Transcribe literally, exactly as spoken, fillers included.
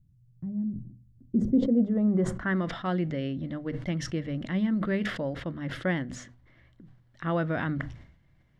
I am, especially during this time of holiday, you know, with Thanksgiving, I am grateful for my friends. However, I'm